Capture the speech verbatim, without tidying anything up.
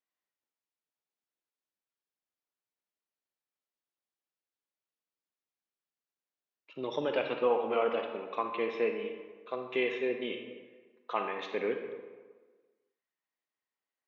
その褒めた人と褒められた人の関係性に関係性に関連してる？